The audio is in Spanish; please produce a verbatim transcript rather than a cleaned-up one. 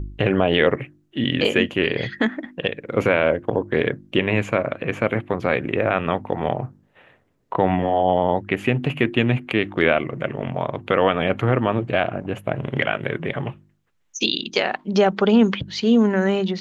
el mayor y sé Eh, que, eh, o sea, como que tienes esa, esa responsabilidad, ¿no? Como, como que sientes que tienes que cuidarlo de algún modo. Pero bueno, ya tus hermanos ya, ya están grandes, digamos. sí, ya, ya por ejemplo, sí, uno de ellos